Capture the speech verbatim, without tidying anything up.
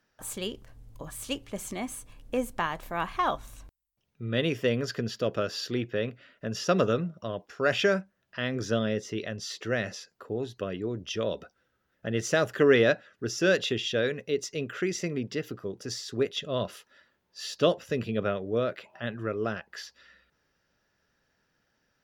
Sleep or sleeplessness is bad for our health. Many things can stop us sleeping, and some of them are pressure, anxiety, and stress caused by your job. And in South Korea, research has shown it's increasingly difficult to switch off. Stop thinking about work and relax.